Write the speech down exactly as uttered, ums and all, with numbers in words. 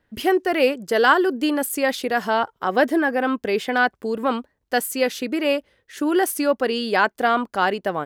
अभ्यन्तरे, जलालुद्दीनस्य शिरः अवध् नगरं प्रेषणात् पूर्वं तस्य शिबिरे शूलस्योपरि यात्रां कारितवान्।